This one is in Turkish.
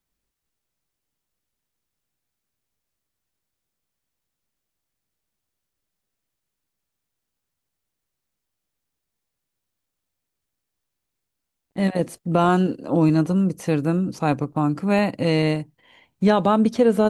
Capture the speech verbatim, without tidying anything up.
Evet, ben oynadım, bitirdim Cyberpunk'ı ve e, ya ben bir kere zaten